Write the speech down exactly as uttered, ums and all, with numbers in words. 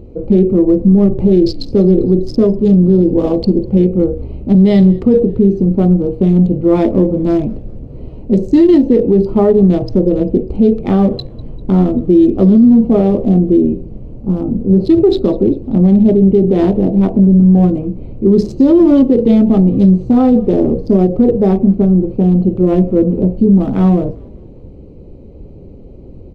the paper with more paste so that it would soak in really well to the paper, and then put the piece in front of a fan to dry overnight. As soon as it was hard enough so that I could take out um, the aluminum foil and the um, the Super Sculpey, I went ahead and did that. That happened in the morning. It was still a little bit damp on the inside though, so I put it back in front of the fan to dry for a, a few more hours.